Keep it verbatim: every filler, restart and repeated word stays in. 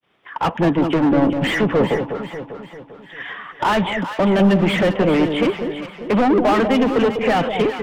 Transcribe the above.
আপনাদের জন্য শুভ হোক। আজ অন্যান্য বিষয় তো রয়েছে এবং বড়দিন উপলক্ষে আছে